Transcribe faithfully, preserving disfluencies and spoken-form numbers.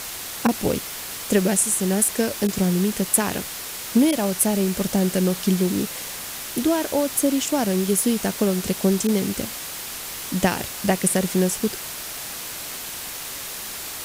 Apoi, trebuia să se nască într-o anumită țară. Nu era o țară importantă în ochii lumii, doar o țărișoară înghesuită acolo între continente. Dar, dacă s-ar fi născut